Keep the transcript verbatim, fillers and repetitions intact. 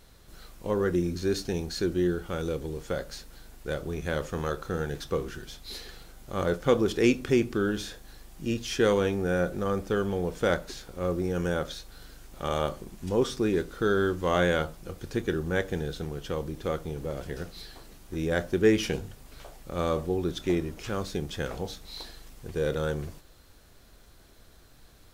already existing severe high-level effects that we have from our current exposures. Uh, I've published eight papers, each showing that non-thermal effects of E M Fs uh, mostly occur via a particular mechanism, which I'll be talking about here, the activation of voltage-gated calcium channels that I'm